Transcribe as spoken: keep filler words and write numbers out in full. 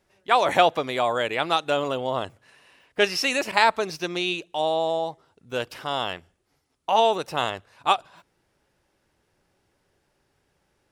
Y'all are helping me already. I'm not the only one. Because you see, this happens to me all the time. All the time. I,